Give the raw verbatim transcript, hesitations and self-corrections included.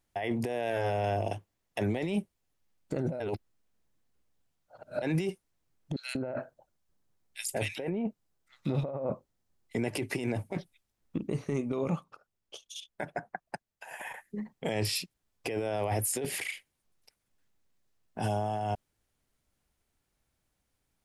اللعيب ده ألماني. لا. هولندي. لا. اسباني. آه. هناك بينا. دورك. ماشي. كده واحد صفر. آه